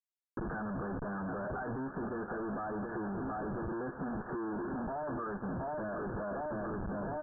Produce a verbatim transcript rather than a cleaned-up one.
kind of break down, but I do suggest everybody to, everybody to listen to all versions, all versions, all versions.